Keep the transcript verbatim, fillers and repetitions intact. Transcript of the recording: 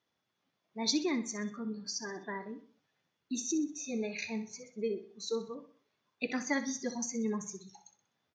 La gigantea Condorcet y Cinicenses de Kosovo est un service de renseignement civil.